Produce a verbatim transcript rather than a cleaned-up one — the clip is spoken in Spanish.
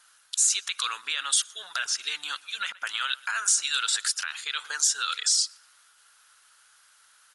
Siete colombianos, un brasileño y un español han sido los extranjeros vencedores.